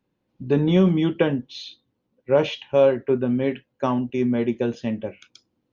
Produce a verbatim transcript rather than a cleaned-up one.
The New Mutants rushed her to the Mid-County Medical Center.